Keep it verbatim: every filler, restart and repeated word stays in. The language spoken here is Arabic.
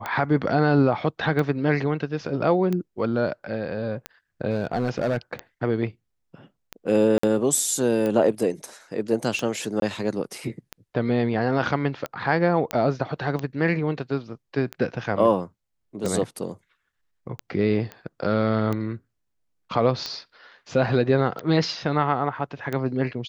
حابب انا اللي احط حاجة في دماغي وانت تسأل الاول، ولا آه آه آه انا اسألك؟ حابب ايه؟ أه بص، أه لا، ابدأ انت. ابدأ انت عشان مش في دماغي حاجة دلوقتي. تمام، يعني انا اخمن في حاجة، قصدي احط حاجة في دماغي وانت تبدأ تبدأ تخمن. اه، تمام. بالظبط، اه. اوكي. أم... خلاص. سهلة دي، انا ماشي، انا انا حطيت حاجة في دماغي،